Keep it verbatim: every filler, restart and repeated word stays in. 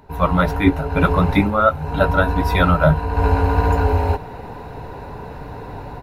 de forma escrita, pero continúa la transmisión oral.